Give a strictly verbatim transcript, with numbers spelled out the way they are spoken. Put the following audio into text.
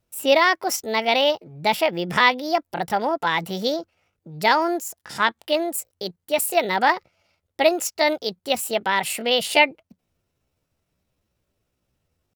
सिराकुस् नगरे दशविभागीयप्रथमोपाधिः जौन्स् हाप्किन्स् इत्यस्य नव, प्रिन्स्टन् इत्यस्य पार्श्वे षड्